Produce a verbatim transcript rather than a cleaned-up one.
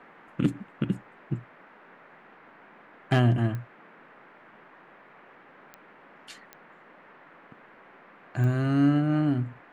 อ่าอ่าอ่า